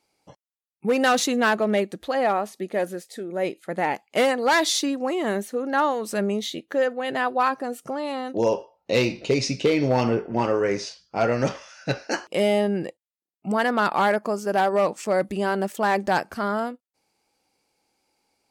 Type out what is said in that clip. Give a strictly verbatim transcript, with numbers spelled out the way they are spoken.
we know she's not going to make the playoffs because it's too late for that. Unless she wins. Who knows? I mean, she could win at Watkins Glen. Well, hey, Casey Kane won a, won a race. I don't know. In one of my articles that I wrote for beyond the flag dot com,